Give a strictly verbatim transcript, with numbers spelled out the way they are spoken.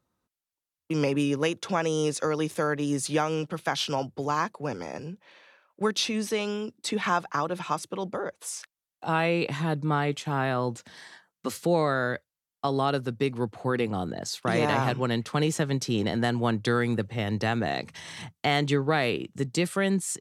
maybe late twenties, early thirties, young professional Black women were choosing to have out-of-hospital births. I had my child before a lot of the big reporting on this, right? Yeah. I had one in twenty seventeen and then one during the pandemic. And you're right, the difference